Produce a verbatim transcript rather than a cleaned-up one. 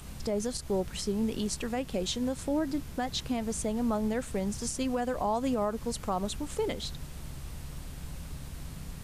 days of school preceding the Easter vacation, the four did much canvassing among their friends to see whether all the articles promised were finished.